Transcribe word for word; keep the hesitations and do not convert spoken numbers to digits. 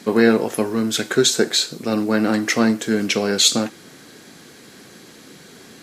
aware of a room's acoustics than when I'm trying to enjoy a snack.